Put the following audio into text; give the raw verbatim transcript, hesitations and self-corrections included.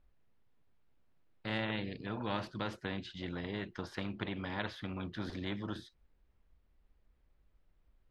É, eu gosto bastante de ler, estou sempre imerso em muitos livros.